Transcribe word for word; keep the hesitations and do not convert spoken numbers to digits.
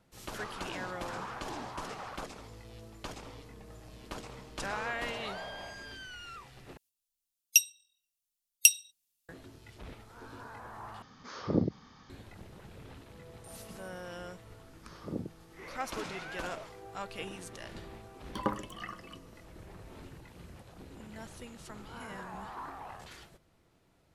freaking arrow. Die! The crossbow dude, get up. Okay, he's dead. Nothing from him.